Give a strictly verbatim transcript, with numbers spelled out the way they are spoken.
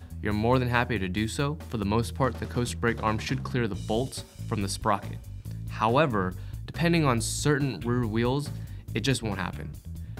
you're more than happy to do so. For the most part, the coast brake arm should clear the bolts from the sprocket. However, depending on certain rear wheels, it just won't happen.